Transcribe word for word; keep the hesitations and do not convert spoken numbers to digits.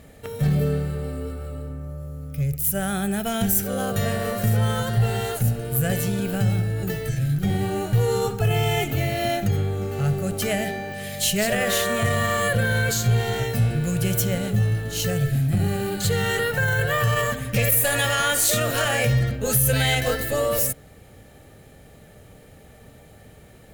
Keď sa na vás chlapec, chlapec zadíva uprene, uprene, ako tie čerešne, čerešne budete červené, červené. Keď sa na vás šuhaj usmeje od úst,